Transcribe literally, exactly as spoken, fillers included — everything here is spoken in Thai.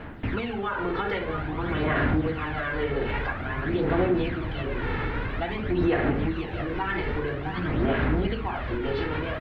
ไม่รู้อ่ะมึงเข้าใจกูกูทำไมอ่ะกูไปทำงานเลยเลยกลับมาเย็นก็ไม่มีให้กูกินแล้วเนี่ยกูเหยียบกูเหยียบแล้วบ้านเนี่ยกูเดินบ้านไหนเนี่ยมึงไม่ได้กอดกูเลยใช่ไหมเนี่ย